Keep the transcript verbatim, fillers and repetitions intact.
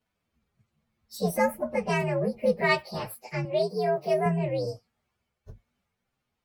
She's also begun a weekly broadcast on Radio Villa Marie.